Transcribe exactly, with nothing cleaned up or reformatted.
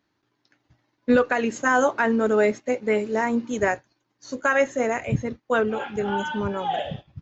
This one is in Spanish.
Localizado al noroeste de la entidad, su cabecera es el pueblo del mismo nombre.